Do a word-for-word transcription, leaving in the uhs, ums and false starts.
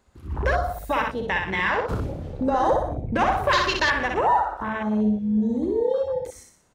Don't fuck it up now. No, don't fuck it up now. I need